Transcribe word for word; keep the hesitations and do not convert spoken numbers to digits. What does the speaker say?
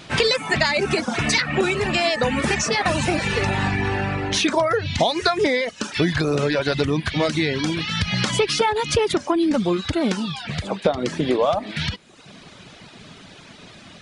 킬리스가 이렇게 쫙 보이는 게 너무 섹시하다고 생각돼요. 시골 엉덩이. 으이그 여자들 은큼하게. 섹시한 하체의 조건인데 뭘 그래. 적당한 크기와